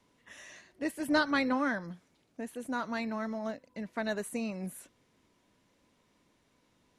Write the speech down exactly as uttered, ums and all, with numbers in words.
This is not my norm. This is not my normal in front of the scenes.